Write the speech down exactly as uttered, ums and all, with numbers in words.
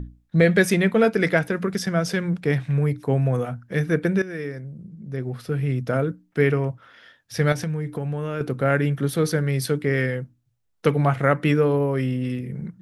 Me empeciné con la Telecaster porque se me hace que es muy cómoda. Es, depende de, de gustos y tal, pero se me hace muy cómoda de tocar. Incluso se me hizo que toco más rápido y